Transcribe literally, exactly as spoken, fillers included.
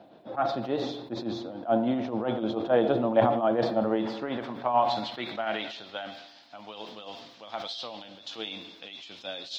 passages. This is unusual. Regulars will tell you it doesn't normally happen like this. I'm going to read three different parts and speak about each of them, and we'll we'll we'll have a song in between each of those.